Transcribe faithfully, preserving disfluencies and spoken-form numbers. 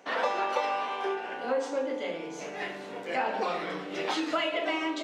Those were the days. God, she played the banjo.